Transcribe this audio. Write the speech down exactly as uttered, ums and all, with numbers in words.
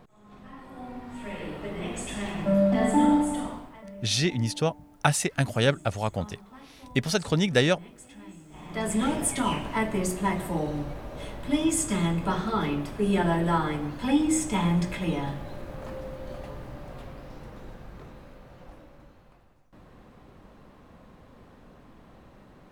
J'ai une histoire assez incroyable à vous raconter. Et pour cette chronique d'ailleurs,